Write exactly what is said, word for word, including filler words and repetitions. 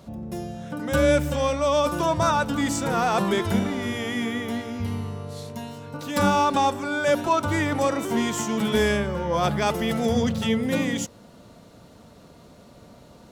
Με θολό το μάτι σαν πεκρής κι άμα βλέπω τη μορφή σου λέω αγάπη μου κοιμήσου.